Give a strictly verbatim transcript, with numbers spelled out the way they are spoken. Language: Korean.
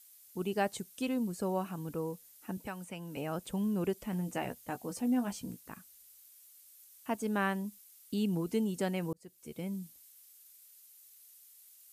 우리가 죽기를 무서워하므로 한평생 매어 종 노릇하는 자였다고 설명하십니다. 하지만 이 모든 이전의 모습들은